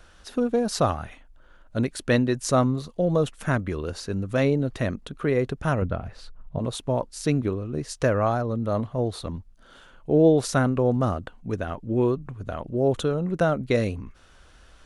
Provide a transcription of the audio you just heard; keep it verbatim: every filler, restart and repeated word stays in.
For Versailles, and expended sums almost fabulous in the vain attempt to create a paradise on a spot singularly sterile and unwholesome, all sand or mud, without wood, without water, and without game.